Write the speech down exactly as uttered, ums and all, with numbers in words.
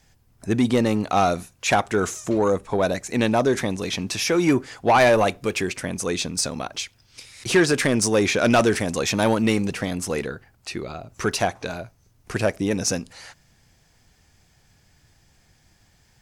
the beginning of chapter four of Poetics in another translation to show you why I like Butcher's translation so much. Here's a translation, another translation. I won't name the translator to uh, protect uh, protect the innocent.